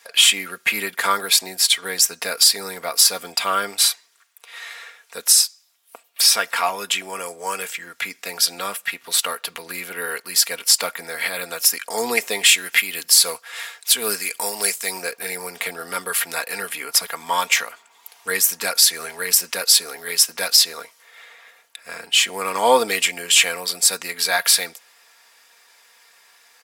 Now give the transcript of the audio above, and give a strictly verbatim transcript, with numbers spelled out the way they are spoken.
She repeated Congress needs to raise the debt ceiling about seven times. That's psychology one oh one. If you repeat things enough, people start to believe it or at least get it stuck in their head, and that's the only thing she repeated. So it's really the only thing that anyone can remember from that interview. It's like a mantra. Raise the debt ceiling, raise the debt ceiling, raise the debt ceiling. And she went on all the major news channels and said the exact same thing.